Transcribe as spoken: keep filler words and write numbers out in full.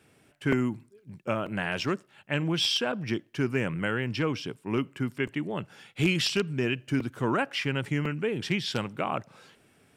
to uh, Nazareth and was subject to them, Mary and Joseph, Luke two fifty-one. He submitted to the correction of human beings. He's Son of God.